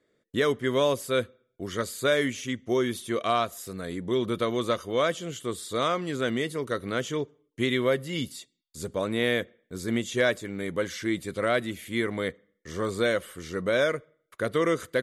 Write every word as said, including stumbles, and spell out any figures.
Я упивался ужасающей повестью Адсона и был до того захвачен, что сам не заметил, как начал переводить, заполняя замечательные большие тетради фирмы «Жозеф Жебер», в которых так